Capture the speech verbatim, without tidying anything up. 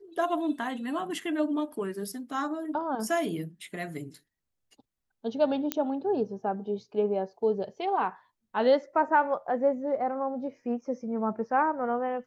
dava vontade mesmo, ah, vou escrever alguma coisa. Eu sentava e Ah, saía escrevendo. antigamente eu tinha muito isso, sabe? De escrever as coisas. Sei lá. Às vezes passava. Às vezes era um nome difícil, assim, de uma pessoa. Ah, meu nome é